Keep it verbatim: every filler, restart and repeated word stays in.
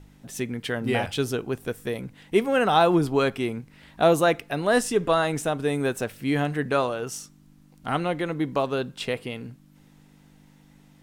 signature and yeah. matches it with the thing. Even when I was working, I was like, unless you're buying something that's a few hundred dollars, I'm not going to be bothered checking